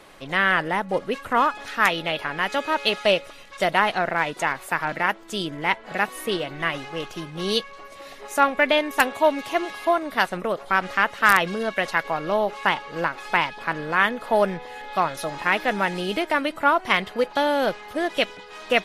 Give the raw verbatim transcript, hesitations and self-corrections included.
หน้าและบทวิเคราะห์ไทยในฐานะเจ้าภาพเอเปกจะได้อะไรจากสหรัฐจีนและรัสเซียในเวทีนี้ส่องประเด็นสังคมเข้มข้นค่ะสำรวจความท้าทายเมื่อประชากรโลกแตะหลัก แปดพัน ล้านคนก่อนส่งท้ายกันวันนี้ด้วยการวิเคราะห์แผน Twitter เพื่อเก็บเก็บ